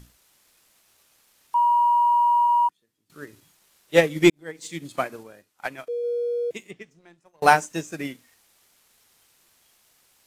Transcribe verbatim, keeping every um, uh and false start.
Yeah, you've been great students, by the way. I know it's mental elasticity.